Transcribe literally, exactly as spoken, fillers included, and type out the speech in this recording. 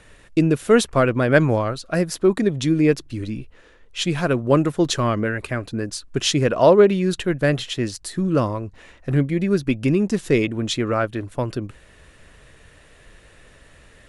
In the first part of my memoirs, I have spoken of Juliet's beauty. She had a wonderful charm in her countenance, but she had already used her advantages too long, and her beauty was beginning to fade when she arrived in Fontainebleau.